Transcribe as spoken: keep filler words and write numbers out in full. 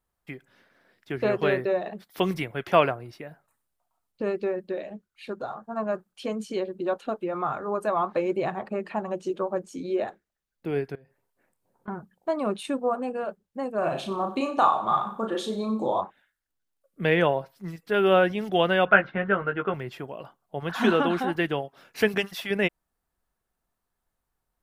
去，就是会风景会漂亮一些。对对对，是的，它那个天气也是比较特别嘛。如果再往北一点，还可以看那个极昼和极夜。对对。嗯，那你有去过那个那个什么冰岛吗？或者是英国？没有，你这个英国呢要办签证，那就更没去过了。我们去的都是这种申根区内。